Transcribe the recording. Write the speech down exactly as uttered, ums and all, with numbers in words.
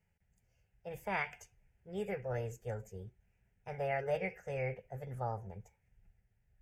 In fact, neither boy is guilty, and they are later cleared of involvement.